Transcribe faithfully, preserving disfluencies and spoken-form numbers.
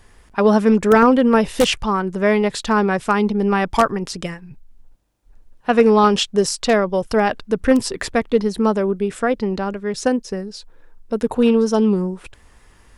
I will have him drowned in my fish pond the very next time I find him in my apartments again." Having launched this terrible threat, the prince expected his mother would be frightened out of her senses, but the queen was unmoved.